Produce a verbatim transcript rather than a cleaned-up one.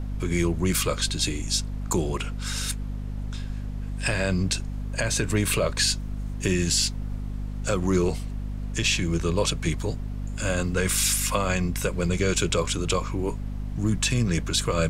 esophageal reflux disease, GORD. And acid reflux is a real issue with a lot of people, and they find that when they go to a doctor, the doctor will routinely prescribe